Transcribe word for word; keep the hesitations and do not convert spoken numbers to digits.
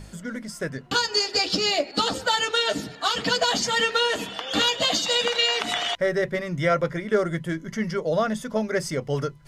Özgürlük istedi. Kandil'deki dostlarımız, arkadaşlarımız, kardeşlerimiz. H D P'nin Diyarbakır İl Örgütü üçüncü Olağanüstü Kongresi yapıldı.